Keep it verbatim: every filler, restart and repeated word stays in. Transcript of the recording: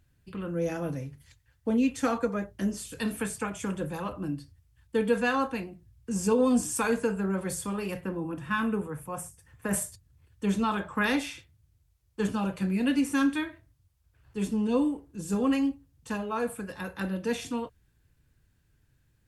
people in reality. When you talk about in- infrastructural development, they're developing zones south of the River Swilly at the moment, hand over fist. fist. There's not a creche, there's not a community centre, there's no zoning to allow for the, an additional